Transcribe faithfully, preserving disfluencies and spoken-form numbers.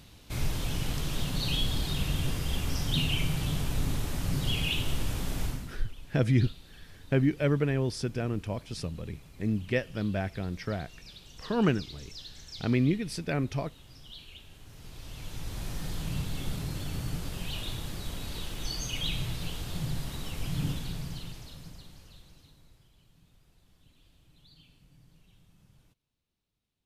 Have you have you ever been able to sit down and talk to somebody and get them back on track permanently? I mean, you can sit down and talk.